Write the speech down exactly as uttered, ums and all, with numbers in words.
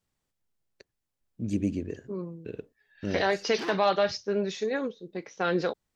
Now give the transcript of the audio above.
gibi gibi. Hmm. Ee, evet. Gerçekle bağdaştığını düşünüyor musun peki sence?